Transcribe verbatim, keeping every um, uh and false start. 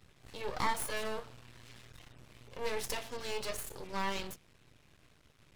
you also, and there's definitely just lines